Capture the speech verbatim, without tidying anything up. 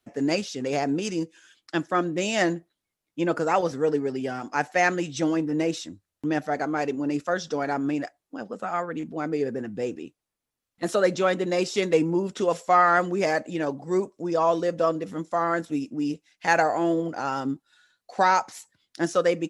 the nation. They had meetings. And from then, you know, because I was really, really young, my family joined the nation. Matter of fact, I might have, when they first joined, I mean, well, was I already born? I may have been a baby. And so they joined the nation. They moved to a farm. We had, you know, group. We all lived on different farms. We we had our own um, crops. And so they became